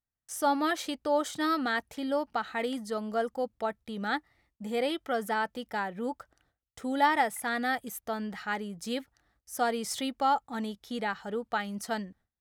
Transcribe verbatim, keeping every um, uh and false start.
समशीतोष्ण माथिल्लो पाहाडी जङ्गलको पट्टीमा धेरै प्रजातिका रुख, ठुला र साना स्तनधारी जीव, सरीसृप अनि किराहरू पाइन्छन्।